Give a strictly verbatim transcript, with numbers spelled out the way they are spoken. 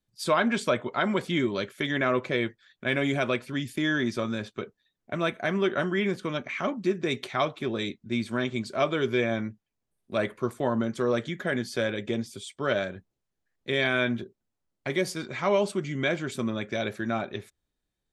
so I'm just like, I'm with you, like figuring out, okay, and I know you had like three theories on this, but I'm like, I'm I'm reading this going like, how did they calculate these rankings other than like performance, or like you kind of said, against the spread? And I guess how else would you measure something like that if you're not, if